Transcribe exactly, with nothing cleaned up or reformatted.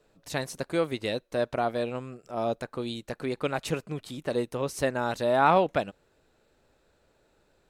třeba něco takového vidět, to je právě jenom uh, takový, takový jako načrtnutí tady toho scénáře, já ho úplně